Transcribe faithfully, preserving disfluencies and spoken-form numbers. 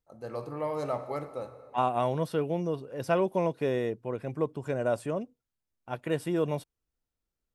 del otro lado de la puerta. A, a unos segundos. Es algo con lo que, por ejemplo, tu generación ha crecido, no